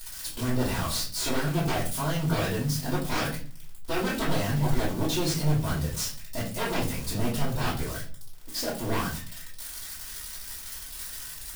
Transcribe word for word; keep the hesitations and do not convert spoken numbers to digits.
Splendid house, surrounded by fine gardens and a park. They lived a man who had riches in abundance, and everything to make him popular, except want.